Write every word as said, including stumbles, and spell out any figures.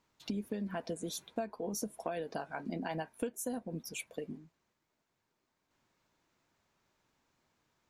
Stiefeln hatte sichtbar große Freude daran, in einer Pfütze herumzuspringen.